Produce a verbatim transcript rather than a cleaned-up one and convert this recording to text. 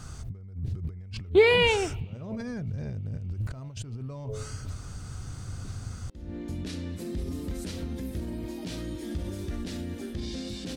באמת בעניין של הגירוש. והיום אין, אין, אין, זה כמה שזה לא...